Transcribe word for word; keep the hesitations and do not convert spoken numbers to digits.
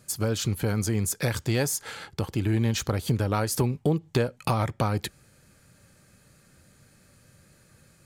des welschen Fernsehens R T S, doch die Löhne entsprechen der Leistung und der Arbeit